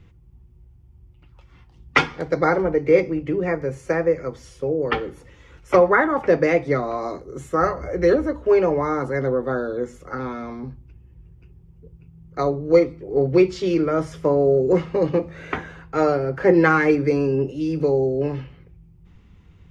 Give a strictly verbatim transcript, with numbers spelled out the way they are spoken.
At the bottom of the deck, we do have the Seven of Swords. So right off the back, y'all, so there's a Queen of Wands in the reverse. Um, a, witch, a witchy, lustful, uh, conniving, evil